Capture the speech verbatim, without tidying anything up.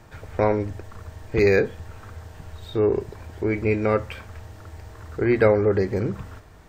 from here, so we need not re-download again.